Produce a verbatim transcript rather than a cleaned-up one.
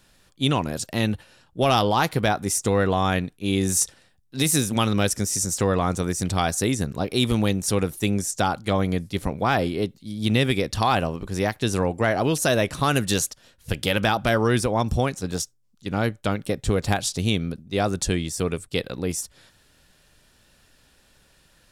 in on it. And what I like about this storyline is this is one of the most consistent storylines of this entire season. Like, even when sort of things start going a different way, it you never get tired of it because the actors are all great. I will say they kind of just forget about Behrooz at one point, so just, you know, don't get too attached to him. But the other two, you sort of get at least